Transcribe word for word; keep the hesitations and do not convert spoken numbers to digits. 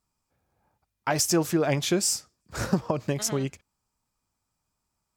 I still feel anxious about next mm-hmm. week.